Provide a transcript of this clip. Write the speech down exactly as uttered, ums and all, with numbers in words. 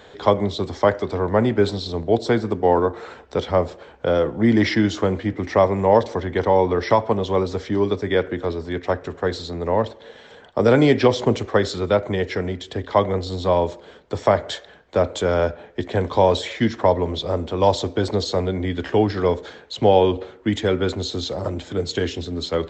cognizant of the fact that there are many businesses on both sides of the border that have uh, real issues when people travel north for to get all their shopping as well as the fuel that they get because of the attractive prices in the north. And that any adjustment to prices of that nature need to take cognizance of the fact that uh, it can cause huge problems and a loss of business and indeed the closure of small retail businesses and filling stations in the south.